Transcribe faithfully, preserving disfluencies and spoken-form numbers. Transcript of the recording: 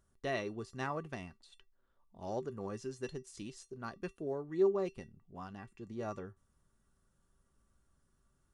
Day was now advanced. All the noises that had ceased the night before reawakened, one after the other.